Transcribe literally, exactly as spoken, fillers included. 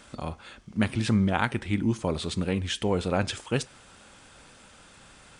Og man kan ligesom mærke, at det hele udfolder sig sådan rent historisk, så der er en tilfreds.